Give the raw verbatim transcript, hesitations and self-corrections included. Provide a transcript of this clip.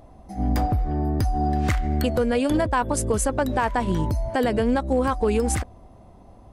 Ito na yung natapos ko sa pagtatahi, talagang nakuha ko yung